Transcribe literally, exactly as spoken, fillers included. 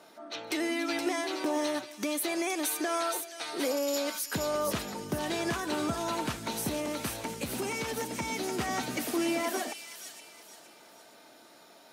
Do you remember dancing in the snow? Lips cold, running on the road. Said if we ever end up, if we ever